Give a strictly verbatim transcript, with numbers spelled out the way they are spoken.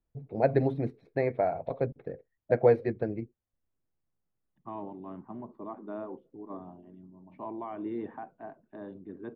ومقدم موسم استثنائي، فاعتقد ده كويس جدا ليه. اه والله محمد صلاح ده أسطورة، يعني ما شاء الله عليه، حقق آه، إنجازات